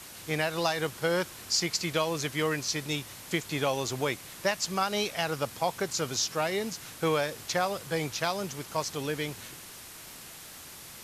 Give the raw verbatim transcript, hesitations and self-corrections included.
In Adelaide or Perth, sixty dollars. If you're in Sydney, fifty dollars a week. That's money out of the pockets of Australians who are chal- being challenged with cost of living